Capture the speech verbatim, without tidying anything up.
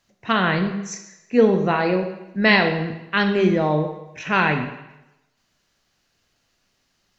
paent, gulddail, mewn, angheuol, rhai.